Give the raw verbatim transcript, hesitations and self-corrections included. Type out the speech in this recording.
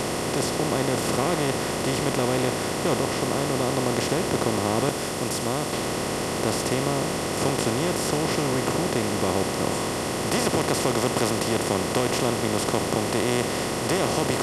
es um eine Frage, die ich mittlerweile ja doch schon ein oder andere Mal gestellt bekommen habe. Und zwar das Thema: Funktioniert Social Recruiting überhaupt noch? Diese Podcast-Folge wird präsentiert von deutschland Bindestrich koch Punkt de, der Hobby